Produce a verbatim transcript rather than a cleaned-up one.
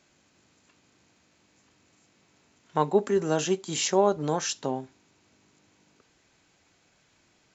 могу предложить еще одно что